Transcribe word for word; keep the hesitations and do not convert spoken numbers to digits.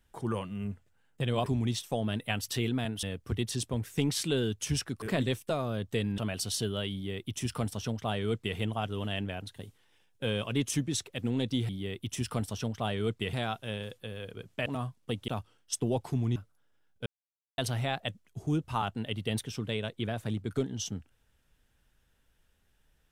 kolonnen. Ja, det var kommunistformand Ernst Thälmann, på det tidspunkt fængslede tyske, kaldt efter den, som altså sidder i, i tysk koncentrationslejr, i øvrigt bliver henrettet under anden verdenskrig. Uh, og det er typisk, at nogle af de i, i tysk koncentrationslejr i øvrigt bliver her uh, uh, banner, brigader, store kommunister. Uh, altså her, at hovedparten af de danske soldater, i hvert fald i begyndelsen,